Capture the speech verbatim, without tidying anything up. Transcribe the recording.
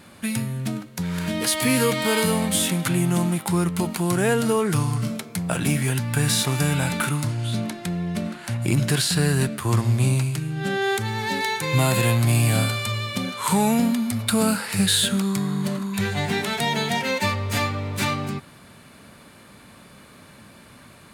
Les pido perdón si inclino mi cuerpo por el dolor, alivia el peso de la cruz, intercede por mí, Madre mía, junto a Jesús.